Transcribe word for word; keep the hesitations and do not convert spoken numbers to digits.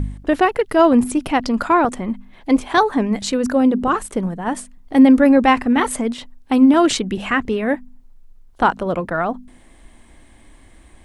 But if I could go and see Captain Carlton and tell him that she was going to Boston with us, and then bring her back a message, I know she'd be happier," thought the little girl.